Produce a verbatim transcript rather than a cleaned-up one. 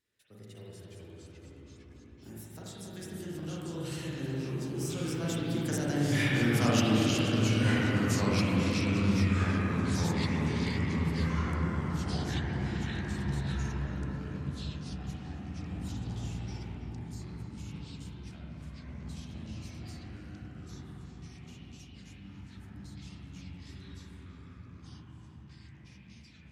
W dwa tysiące dwudziestym piątym roku zrealizowaliśmy kilka zadań ważnych.